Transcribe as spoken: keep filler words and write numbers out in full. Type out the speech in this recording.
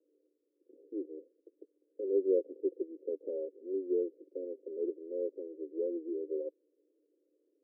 excuse me, and those who are considered to be so-called Negroes, Hispanics, and Native Americans, as well as the other